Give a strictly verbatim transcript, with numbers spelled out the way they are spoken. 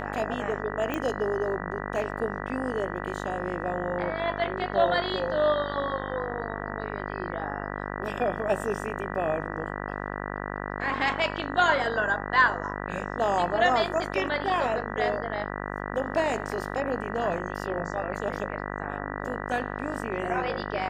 Capito? Mio marito ha dovuto buttare il computer perché c'aveva un... Eh, perché un tuo poco. Marito, voglio dire... Ma sui siti porno. Eh, che vuoi allora, bella? No, sicuramente no, tuo marito per prendere... Non penso, spero di no, insomma. Lo so che stai scherzando. Tutt'al più si vede... Però vedi che